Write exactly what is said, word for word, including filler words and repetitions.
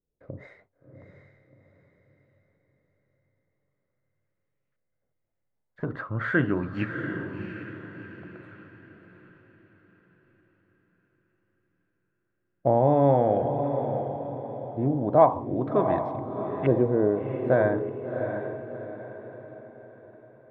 超市。这个城市有一个。哦，离五大湖特别近，那就是在